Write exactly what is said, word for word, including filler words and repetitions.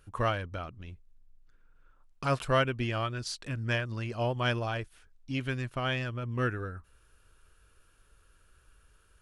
cry about me. I'll try to be honest and manly all my life, even if I am a murderer.